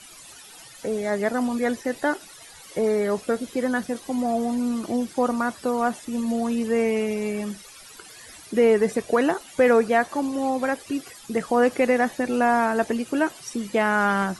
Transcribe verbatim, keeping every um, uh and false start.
eh, a Guerra Mundial Z, eh, o creo que quieren hacer como un, un formato así muy de, de, de secuela, pero ya como Brad Pitt dejó de querer hacer la, la película, sí ya